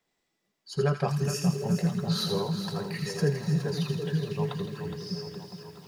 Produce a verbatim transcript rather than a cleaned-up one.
Cela participe en quelque sorte à cristalliser la structure de l'entreprise.